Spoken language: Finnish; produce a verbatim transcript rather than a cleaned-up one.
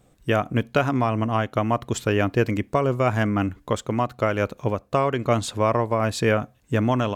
Ja nyt tähän maailman aikaan matkustajia on tietenkin paljon vähemmän, koska matkailijat ovat taudin kanssa varovaisia ja monella